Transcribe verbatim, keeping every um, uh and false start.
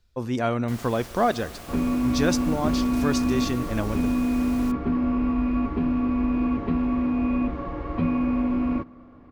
of the Ionomi for Life project. Just launched first edition in a window.